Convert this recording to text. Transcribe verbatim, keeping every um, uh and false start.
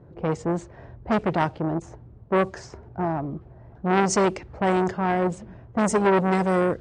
cases, paper documents, books, um, music, playing cards, things that you would never